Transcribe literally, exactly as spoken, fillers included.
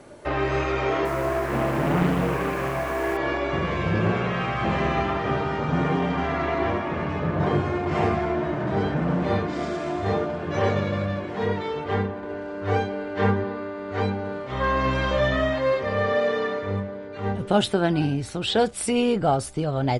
Poštovani slušalci, gosti ovo nedelje